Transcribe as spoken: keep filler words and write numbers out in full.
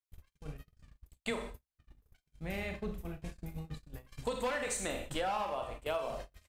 क्यों? मैं खुद पॉलिटिक्स में हूँ, खुद पॉलिटिक्स में। क्या बात है, क्या बात है।